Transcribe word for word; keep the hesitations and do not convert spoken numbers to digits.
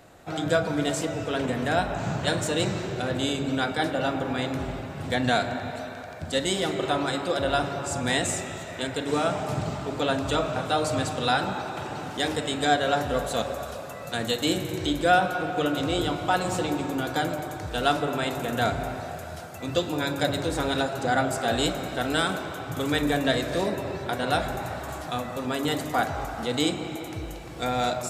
Tiga kombinasi pukulan ganda yang sering uh, digunakan dalam bermain ganda. Jadi yang pertama itu adalah smash, yang kedua pukulan chop atau smash pelan, yang ketiga adalah drop shot. Nah, jadi tiga pukulan ini yang paling sering digunakan dalam bermain ganda. Untuk mengangkat itu sangatlah jarang sekali karena bermain ganda itu adalah uh, bermainnya cepat. Jadi uh,